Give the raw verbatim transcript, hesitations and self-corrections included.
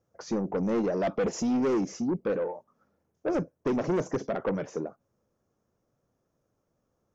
acción con ella. La persigue y sí, pero eh, te imaginas que es para comérsela.